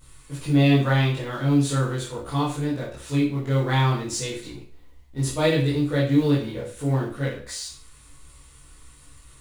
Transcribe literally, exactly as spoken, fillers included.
of command rank and our own service were confident that the fleet would go round in safety, in spite of the incredulity of foreign critics.